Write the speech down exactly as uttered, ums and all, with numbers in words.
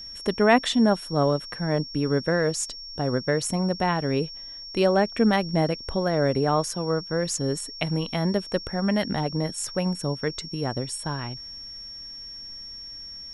If the direction of flow of current be reversed by reversing the battery, the electromagnetic polarity also reverses and the end of the permanent magnet swings over to the other side.